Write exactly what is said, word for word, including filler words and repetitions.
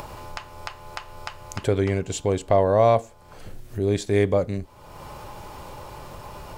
until the unit displays power off. Release the A button.